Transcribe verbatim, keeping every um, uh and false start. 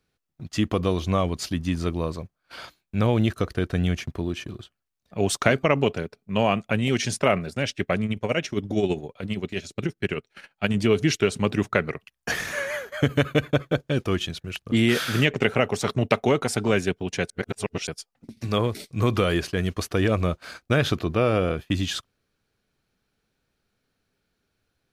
типа должна вот следить за глазом. Но у них как-то это не очень получилось. А у Skype работает, но они очень странные, знаешь, типа они не поворачивают голову, они, вот я сейчас смотрю вперед, они делают вид, что я смотрю в камеру. Это очень смешно. И в некоторых ракурсах, ну, такое косоглазие получается, как это. Ну, ну да, если они постоянно, знаешь, это, да, физическое